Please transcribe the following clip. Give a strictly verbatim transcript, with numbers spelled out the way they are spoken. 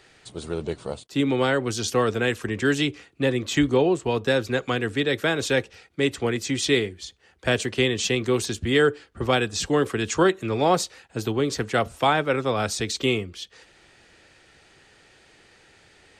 was really big for us. Timo Meier was the star of the night for New Jersey, netting two goals, while Devs netminder Vitek Vanacek made twenty-two saves. Patrick Kane and Shane Gostis-Behere provided the scoring for Detroit in the loss, as the Wings have dropped five out of the last six games.